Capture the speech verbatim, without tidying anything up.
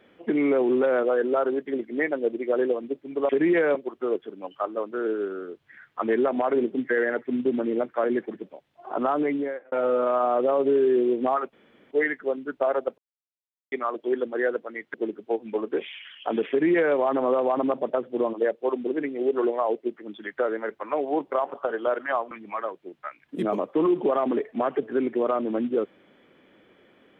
உள்ள எல்லாரும் வீட்டுகளுக்குமே நாங்க விடிகாலையில வந்து துண்டு பெரிய கொடுத்து வச்சிருந்தோம். காலைல வந்து அந்த எல்லா மாடுகளுக்கும் தேவையான துண்டு மணி எல்லாம் காலையில கொடுத்துட்டோம். நாங்க இங்க அதாவது நாலு கோயிலுக்கு வந்து தாரத நாலு கோயில மரியாதை பண்ணிட்டு கோயிலுக்கு போகும்பொழுது அந்த பெரிய வானம் அதாவது வானம் தான் பட்டாசு போடுவாங்க இல்லையா, போடும்பொழுது நீங்க ஊர்ல உள்ளவங்க அவுத்து விட்டுருன்னு சொல்லிட்டு அதே மாதிரி பண்ணோம். ஊர் கிராமத்தார் எல்லாருமே அவங்க இங்க மாடு அவுத்து விட்டாங்க. ஆமா, தொழுவுக்கு வராமலே மாட்டு திடலுக்கு வராம மஞ்சள்